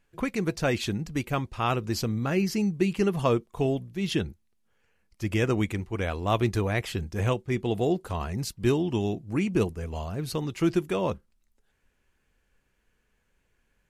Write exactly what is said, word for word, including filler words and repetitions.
A quick invitation to become part of this amazing beacon of hope called Vision. Together we can put our love into action to help people of all kinds build or rebuild their lives on the truth of God.